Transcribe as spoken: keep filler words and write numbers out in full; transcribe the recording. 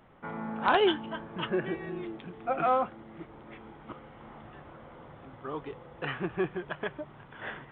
Hi! Uh-oh. Broke it.